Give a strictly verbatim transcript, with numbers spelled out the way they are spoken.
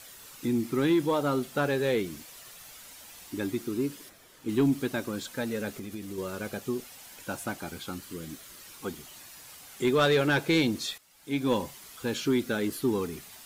Introibo ad altare dei. Gelditu dit, ilunpetako eskailerak iribildua harakatu, eta zakar esan zuen. Oio. Igo adionak intx, igo, jesuita izu hori.